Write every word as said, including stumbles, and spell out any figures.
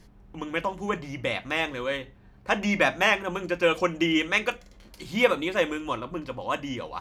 มึงไม่ต้องพูดว่าดีแบบแม่งเลยเว้ยถ้าดีแบบแม่งนะมึงจะเจอคนดีแม่งก็เฮี้ยแบบนี้ใส่มึงหมดแล้วมึงจะบอกว่าดีเหรอวะ